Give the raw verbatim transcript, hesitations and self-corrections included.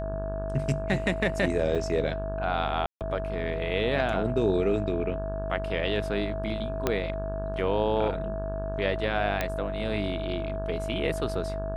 Sí, sabes si era. Ah, para que vea. Un duro, un duro. Para que vea, yo soy bilingüe. Yo ah. fui allá a Estados Unidos y, y pues sí, eso, socio.